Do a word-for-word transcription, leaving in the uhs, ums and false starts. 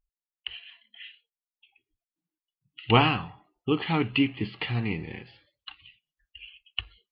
Wow, look how deep this canyon is.